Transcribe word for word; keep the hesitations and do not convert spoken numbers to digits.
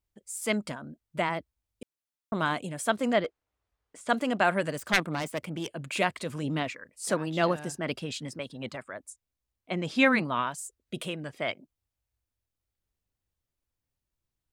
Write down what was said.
symptom that, you know, something that something about her that is compromised that can be objectively measured. So gotcha. We know if this medication is making a difference. And the hearing loss became the thing.